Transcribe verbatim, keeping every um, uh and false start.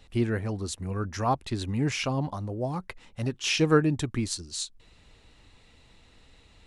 Peter Hildesmuller dropped his meerschaum on the walk, and it shivered into pieces.